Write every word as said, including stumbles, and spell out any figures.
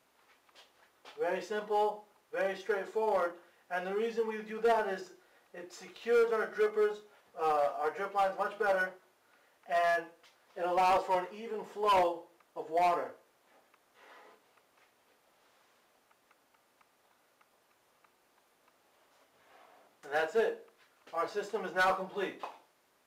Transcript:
Very simple, very straightforward. And the reason we do that is it secures our drippers, uh, our drip lines much better, and it allows for an even flow of water. And that's it. Our system is now complete.